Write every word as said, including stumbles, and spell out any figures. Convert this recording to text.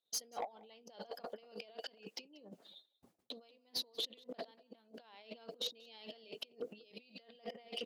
जैसे मैं ऑनलाइन ज़्यादा कपड़े वगैरह खरीदती नहीं हूँ, तो वही मैं सोच रही हूँ पता नहीं ढंग का आएगा कुछ नहीं आएगा, लेकिन ये भी डर लग रहा है कि